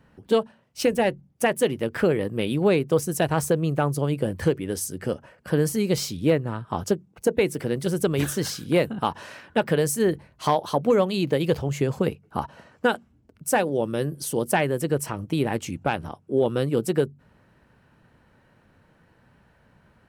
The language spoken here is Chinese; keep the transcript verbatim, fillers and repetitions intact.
就说现在在这里的客人每一位都是在他生命当中一个很特别的时刻，可能是一个喜宴啊，啊这这辈子可能就是这么一次喜宴啊，那可能是好好不容易的一个同学会啊，那在我们所在的这个场地来举办啊，我们有这个